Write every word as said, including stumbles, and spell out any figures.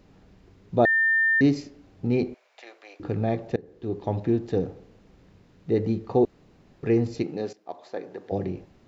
but this needs to be connected to a computer that decodes brain signals outside the body.